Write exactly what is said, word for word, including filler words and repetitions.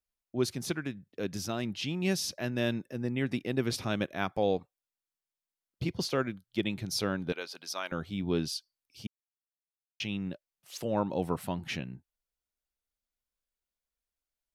was considered a, a design genius, and then and then near the end of his time at Apple, people started getting concerned that as a designer he was he machine form over function.